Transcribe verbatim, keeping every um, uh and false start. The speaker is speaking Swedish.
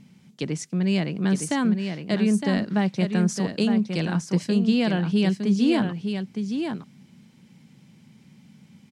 diskriminering. Men diskriminering. sen är det ju inte verkligheten är inte så enkel att det fungerar, helt, att det fungerar helt igenom. Helt igenom.